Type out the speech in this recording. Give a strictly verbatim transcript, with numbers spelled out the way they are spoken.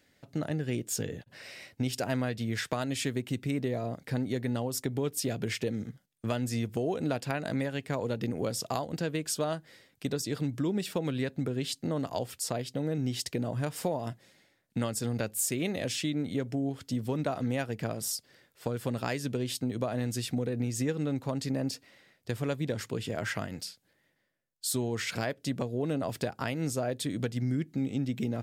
ein Rätsel. Nicht einmal die spanische Wikipedia kann ihr genaues Geburtsjahr bestimmen. Wann sie wo in Lateinamerika oder den U S A unterwegs war, geht aus ihren blumig formulierten Berichten und Aufzeichnungen nicht genau hervor. neunzehnhundertzehn erschien ihr Buch Die Wunder Amerikas, voll von Reiseberichten über einen sich modernisierenden Kontinent, der voller Widersprüche erscheint. So schreibt die Baronin auf der einen Seite über die Mythen indigener